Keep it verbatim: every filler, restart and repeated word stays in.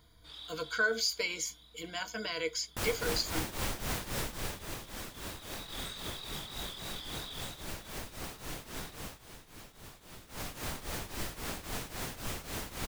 of a curved space in mathematics differs from